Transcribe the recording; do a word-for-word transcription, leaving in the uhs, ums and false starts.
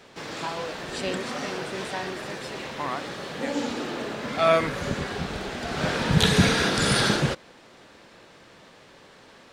How it changed things in science fiction. All right. Yeah. Um.